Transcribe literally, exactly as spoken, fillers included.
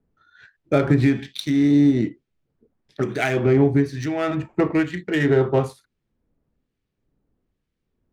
Eu acredito que eu- aí eu ganho um visto de um ano de procura de emprego, aí eu posso